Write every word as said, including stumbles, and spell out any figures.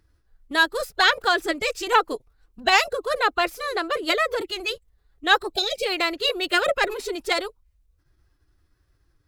నాకు spam calls అంటే చిరాకు. బ్యాంకుకు నా పర్సనల్ నంబర్ ఎలా దొరికింది? నాకు కాల్ చేయడానికి మీకెవరు పర్మిషన్ ఇచ్చారు?